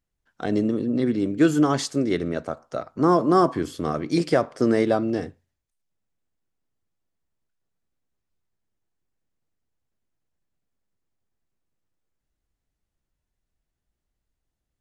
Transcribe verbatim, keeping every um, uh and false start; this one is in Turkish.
Hani ne, ne bileyim gözünü açtın diyelim yatakta. Ne, ne yapıyorsun abi? İlk yaptığın eylem ne?